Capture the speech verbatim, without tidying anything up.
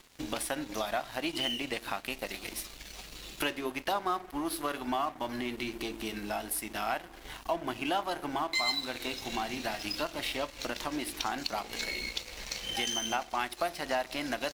बसंत द्वारा हरी झंडी देखा के करे गई। प्रतियोगिता में पुरुष वर्ग में बमनेडी के गेंदलाल सिदार और महिला वर्ग में पामगढ़ के कुमारी राधिका कश्यप प्रथम स्थान प्राप्त करें, जिन मन ला पाँच पाँच हजार के नगद